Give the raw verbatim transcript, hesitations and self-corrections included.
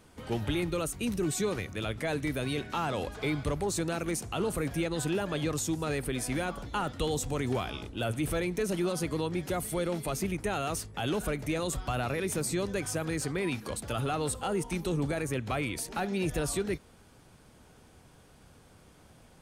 cumpliendo las instrucciones del alcalde Daniel Haro en proporcionarles a los fretianos la mayor suma de felicidad a todos por igual. Las diferentes ayudas económicas fueron facilitadas a los fretianos para realización de exámenes médicos, traslados a distintos lugares del país, administración de